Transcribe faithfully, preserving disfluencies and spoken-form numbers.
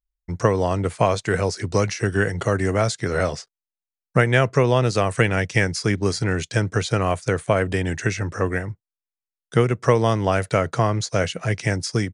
and Prolon to foster healthy blood sugar and cardiovascular health. Right now, Prolon is offering I Can't Sleep listeners ten percent off their five-day nutrition program. Go to prolonlife.com slash I can't sleep.